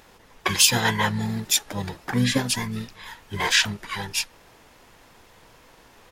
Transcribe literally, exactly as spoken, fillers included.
Elle sera la monte pendant plusieurs années la championne.